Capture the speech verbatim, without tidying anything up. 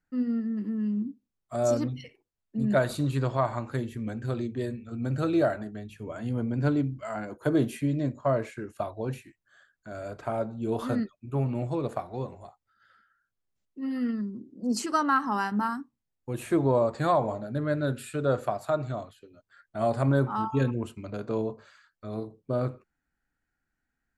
嗯嗯嗯，其呃，实你你感嗯兴趣的话，还可以去蒙特利边、呃蒙特利尔那边去玩，因为蒙特利尔魁北区那块儿是法国区，呃，它有很嗯浓重浓厚的法国文化。嗯，你去过吗？好玩吗？我去过，挺好玩的，那边的吃的法餐挺好吃的，然后他们的古哦建筑什么的都，呃呃